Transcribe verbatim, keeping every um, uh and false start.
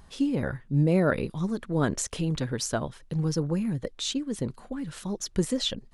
Here, Mary all at once came to herself and was aware that she was in quite a false position.